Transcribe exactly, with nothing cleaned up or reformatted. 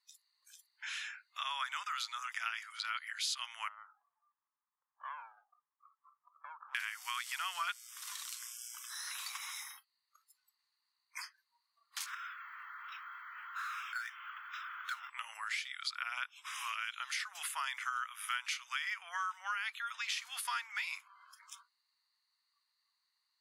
Oh, I know there was another guy who was out here somewhere. Oh. Okay, well, you know what? I don't know where she was at, but I'm sure we'll find her eventually, or more accurately, she will find me.